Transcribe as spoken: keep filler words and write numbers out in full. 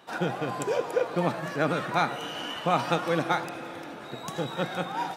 Các bạn xem rồi, khoa, khoa quay lại.